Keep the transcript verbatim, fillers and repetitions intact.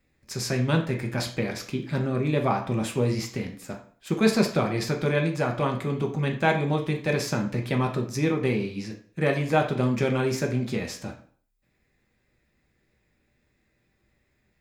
Saimantek e Kaspersky hanno rilevato la sua esistenza. Su questa storia è stato realizzato anche un documentario molto interessante chiamato Zero Days, realizzato da un giornalista d'inchiesta.